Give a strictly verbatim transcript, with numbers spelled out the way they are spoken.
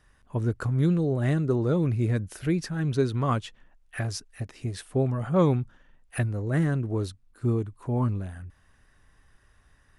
Of the communal land alone he had three times as much as at his former home, and the land was good corn land.